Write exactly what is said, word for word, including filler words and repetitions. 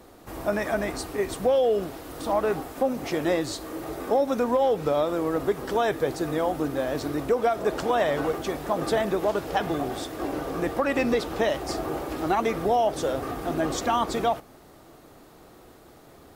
And, it, and its, its whole sort of function is, over the road there, there were a big clay pit in the olden days, and they dug out the clay, which had contained a lot of pebbles, and they put it in this pit and added water and then started off